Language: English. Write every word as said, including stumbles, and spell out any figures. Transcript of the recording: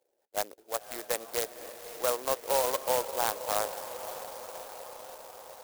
And what you then get, well, not all, all plants are